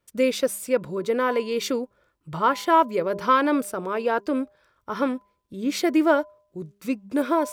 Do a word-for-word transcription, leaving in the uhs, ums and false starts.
देशस्य भोजनालयेषु भाषाव्यवधानं समायातुम् अहं ईषदिव उद्विग्नः अस्मि।